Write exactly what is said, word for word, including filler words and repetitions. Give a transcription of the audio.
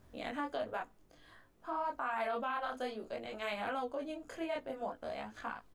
เนี่ยถ้าเกิดแบบพ่อตายแล้วบ้านเราจะอยู่กันยังไงแล้วเราก็ยิ่งเครียดไปหมดเลยอะค่ะ